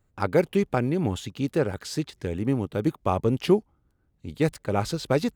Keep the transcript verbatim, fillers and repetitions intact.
اگر تُہۍ پننہ موسیقی تہٕ رقصٕچ تعلیمہ مطٲبق پابند چھِو، یتھ کلاسس پزِ